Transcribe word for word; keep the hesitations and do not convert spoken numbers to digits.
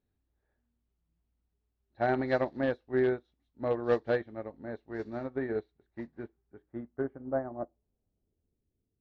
Timing I don't mess with. Motor rotation I don't mess with. None of this. Just keep just just keep pushing down.